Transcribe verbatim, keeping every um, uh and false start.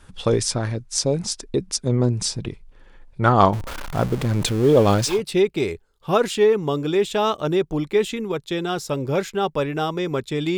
a place I had sensed its immensity. Now I began to realize એ છે કે હર્ષે મંગલેશા અને પુલકેશિન વચ્ચેના સંઘર્ષના પરિણામે મચેલી